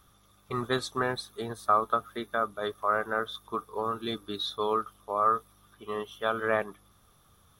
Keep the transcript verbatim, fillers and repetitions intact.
Investments in South Africa by foreigners could only be sold for financial rand.